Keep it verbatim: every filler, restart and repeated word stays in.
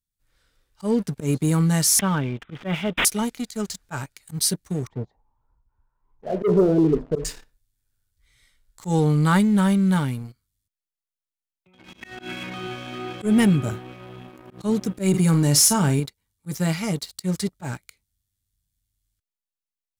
Hold the baby on their side with their head slightly tilted back and supported. Call nine nine nine. Remember, hold the baby on their side with their head tilted back.